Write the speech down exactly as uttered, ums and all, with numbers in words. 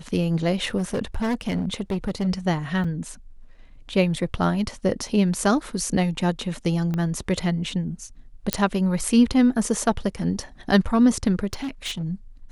of the English was that Perkin should be put into their hands. James replied that he himself was no judge of the young man's pretensions, but having received him as a supplicant and promised him protection,